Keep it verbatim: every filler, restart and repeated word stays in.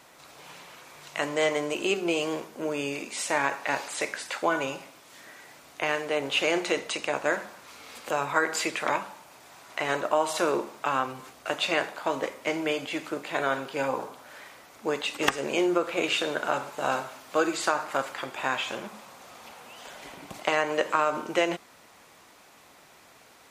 And then in the evening we sat at six twenty and then chanted together the Heart Sutra, and also um, a chant called the Enmei Juku Kenan Gyo, which is an invocation of the Bodhisattva of compassion. And um, then